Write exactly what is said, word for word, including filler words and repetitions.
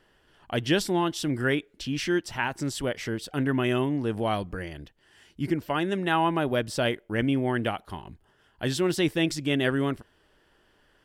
I just launched some great t-shirts, hats, and sweatshirts under my own Live Wild brand. You can find them now on my website, remy warren dot com. I just want to say thanks again, everyone. For